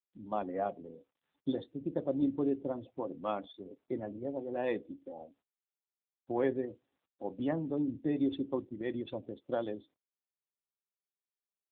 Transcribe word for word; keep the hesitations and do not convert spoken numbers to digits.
maleable. La estética también puede transformarse en aliada de la ética. Puede, obviando imperios y cautiverios ancestrales,